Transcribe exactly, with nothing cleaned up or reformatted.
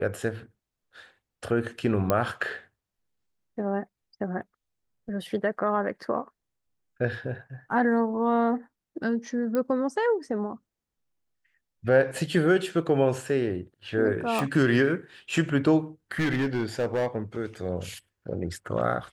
Il y a de ces trucs qui nous marquent. C'est vrai, c'est vrai. Je suis d'accord avec toi. Alors, euh, euh, tu veux commencer ou c'est moi? Ben, si tu veux, tu peux commencer. Je, je suis D'accord. curieux. Je suis plutôt curieux de savoir un peu ton, ton histoire.